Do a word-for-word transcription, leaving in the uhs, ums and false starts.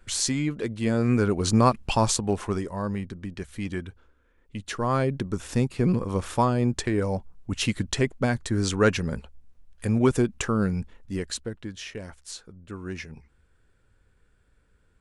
Perceived again that it was not possible for the army to be defeated, he tried to bethink him of a fine tale which he could take back to his regiment, and with it turn the expected shafts of derision.